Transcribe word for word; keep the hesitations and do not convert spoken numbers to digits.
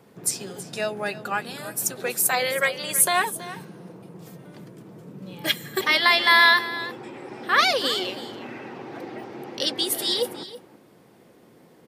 to Gilroy Gardens. Super excited, right, Lisa? Yeah. Hi, Lila. Hi. A B C.